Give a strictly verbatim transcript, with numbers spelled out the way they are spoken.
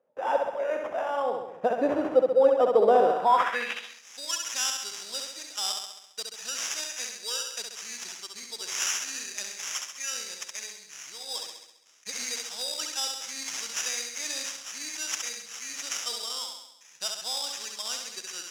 That's where it's held. This is the point of the letter. Hostage. Four chapters lifting up the person and work of Jesus for people to see and experience and enjoy. He is holding up Jesus and saying it is Jesus and Jesus alone. Now Paul is reminding the church,